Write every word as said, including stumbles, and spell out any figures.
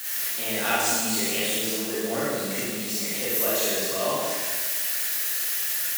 And obviously use your hamstrings a little bit more. You could be using your hip flexor as well.